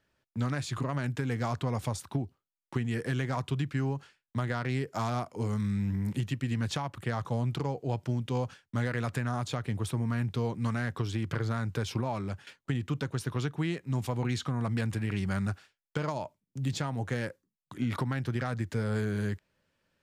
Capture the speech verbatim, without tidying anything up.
non è sicuramente legato alla fast Q, quindi è legato di più magari a um, i tipi di matchup che ha contro, o appunto magari la tenacia che in questo momento non è così presente su LoL. Quindi tutte queste cose qui non favoriscono l'ambiente di Riven. Però diciamo che il commento di Reddit eh,